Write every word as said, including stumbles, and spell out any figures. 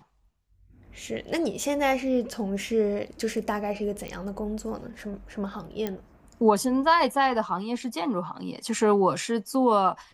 是，那你现在是从事就是大概是一个怎样的工作呢？什么什么行业呢？我现在在的行业是建筑行业，就是我是做